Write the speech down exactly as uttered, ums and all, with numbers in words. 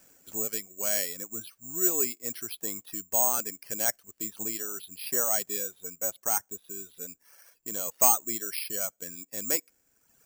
living way. And it was really interesting to bond and connect with these leaders and share ideas and best practices and, you know, thought leadership and, and make